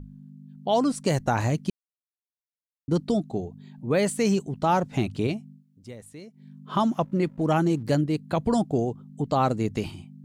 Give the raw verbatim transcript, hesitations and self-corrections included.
पौलुस कहता है कि आदतों को वैसे ही उतार फेंकें जैसे हम अपने पुराने गंदे कपड़ों को उतार देते हैं।